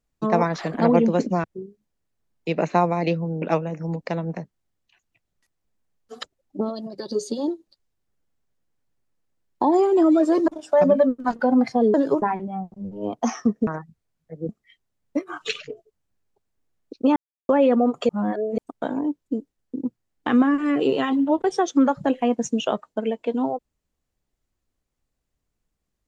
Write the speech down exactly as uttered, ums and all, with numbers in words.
اه، طبعا عشان انا حاولي برضو بسمع انتي. بيبقى صعب عليهم اولادهم والكلام ده. اه، المدرسين. اه، يعني هما زي بقى شوية طب بدل النجار مخلل بيقول يعني. آه، يعني شوية ممكن. ما يعني هو بس عشان ضغط الحياة بس مش أكتر، لكن هو